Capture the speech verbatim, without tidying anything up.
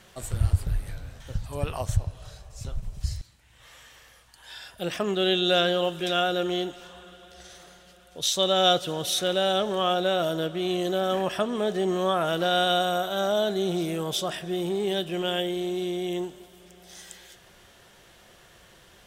هو الأصل. الحمد لله رب العالمين، والصلاة والسلام على نبينا محمد وعلى آله وصحبه أجمعين.